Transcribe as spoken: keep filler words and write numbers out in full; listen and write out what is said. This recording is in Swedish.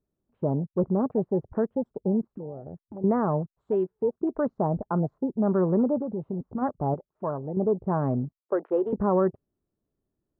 with mattresses purchased in-store. And now, save fifty percent on the Sleep Number limited edition smart bed for a limited time. For J D Power